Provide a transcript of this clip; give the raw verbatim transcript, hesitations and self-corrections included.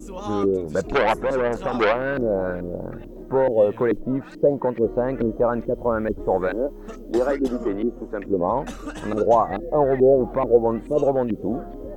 Bah pour rappel, ensemble un, euh, sport euh, collectif cinq contre cinq, un terrain de quatre-vingts mètres sur vingt. Les règles du tennis, tout simplement. On a droit à un rebond ou pas, rebond, pas de rebond du tout.